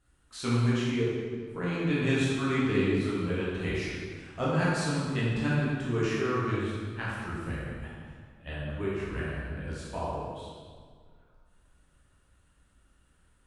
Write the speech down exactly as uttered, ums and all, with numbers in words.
which he had framed in his early days of meditation, a maxim intended to assure his after fame, and which ran as follows: